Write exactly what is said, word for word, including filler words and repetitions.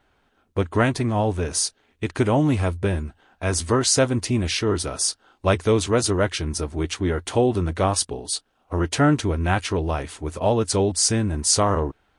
But granting all this, it could only have been, as verse seventeen assures us, like those resurrections of which we are told in the Gospels, a return to a natural life with all its old sin and sorrow.